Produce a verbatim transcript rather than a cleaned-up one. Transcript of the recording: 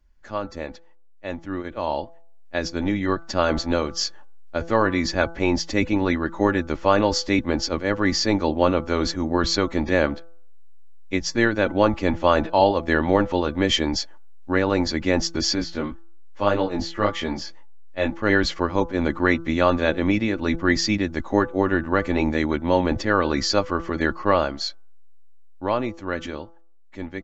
content, and through it all, as the New York Times notes, authorities have painstakingly recorded the final statements of every single one of those who were so condemned. It's there that one can find all of their mournful admissions, railings against the system, final instructions, and prayers for hope in the great beyond that immediately preceded the court-ordered reckoning they would momentarily suffer for their crimes. Ronnie Threadgill, convicted.